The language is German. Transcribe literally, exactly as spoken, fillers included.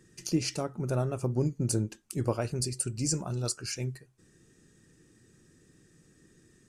geschichtlich stark miteinander verbunden sind, überreichen sich zu diesem Anlass Geschenke.